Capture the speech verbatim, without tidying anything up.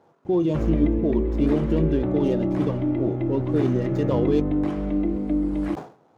构建数据库提供针对构建的驱动库和可以连接到微